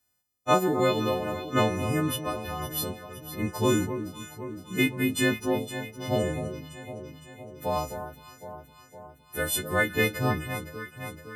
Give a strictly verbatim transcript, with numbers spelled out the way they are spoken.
Other well-known hymns by Thompson include "Meet Me Gentle, Home, Father, There's a Great Day Coming."